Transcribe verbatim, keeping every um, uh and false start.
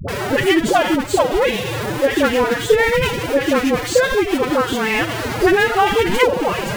When you decide to insult me, next time you understand me, next time you accept me to a person I am, then I'd like to do a point.